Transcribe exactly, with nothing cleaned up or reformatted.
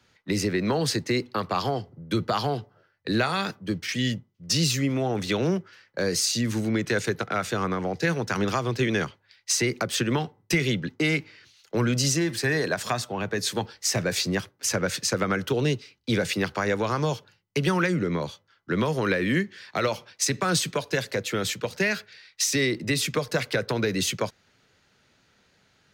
Les événements, c'était un par an, deux par an. Là, depuis dix-huit mois environ, euh, si vous vous mettez à, fait, à faire un inventaire, on terminera à vingt et une heures. C'est absolument terrible. Et on le disait, vous savez, la phrase qu'on répète souvent, ça va finir, ça va, ça va mal tourner. Il va finir par y avoir un mort. Eh bien, on l'a eu, le mort. Le mort, on l'a eu. Alors, c'est pas un supporter qui a tué un supporter, c'est des supporters qui attendaient des supporters.